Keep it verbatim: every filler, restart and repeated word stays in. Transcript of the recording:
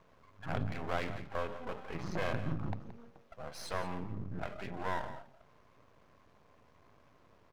had been right about what they said, while some had been wrong.